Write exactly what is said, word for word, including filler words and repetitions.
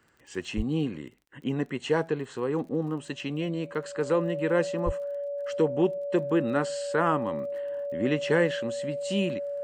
сочинили и напечатали в своем умном сочинении, как сказал мне Герасимов, что будто бы на самом величайшем светиле